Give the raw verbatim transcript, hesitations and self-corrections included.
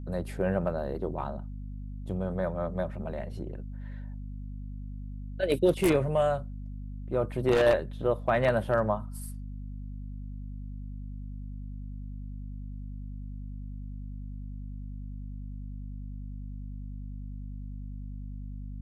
那群什么的也就完了，就没有没有没有没有什么联系了。那你过去有什么比较直接值得怀念的事儿吗？